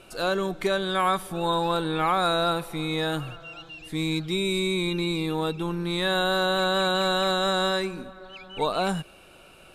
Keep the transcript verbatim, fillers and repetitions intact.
أسألك العفو والعافية في ديني ودنياي وأهلي